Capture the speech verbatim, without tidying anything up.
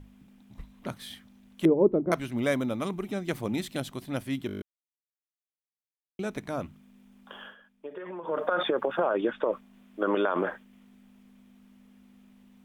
Εντάξει. Και όταν κάποιος μιλάει με έναν άλλον, μπορεί και να διαφωνήσει και να σηκωθεί να φύγει και. Μιλάτε καν. Γιατί έχουμε χορτάσει από αυτά, γι' αυτό δεν μιλάμε.